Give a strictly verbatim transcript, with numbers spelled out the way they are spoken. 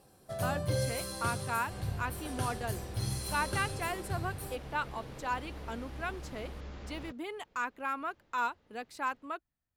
अर्थ छै आकार आकि मॉडल। काटा चालिसभक एकटा औपचारिक अनुक्रम छै जे विभिन्न आक्रामक आ रक्षात्मक